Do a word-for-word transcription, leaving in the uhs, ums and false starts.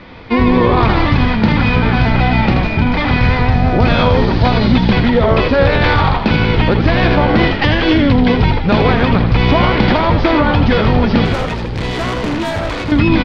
Well, the problem used to be a tale, a tale for me and you. Now when fun comes around, girls, you got something else to do.